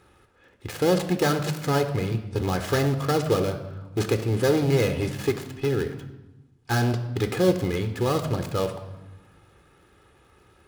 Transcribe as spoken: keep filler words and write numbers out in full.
It first began to strike me that my friend Crasweller was getting very near his fixed period, and it occurred to me to ask myself,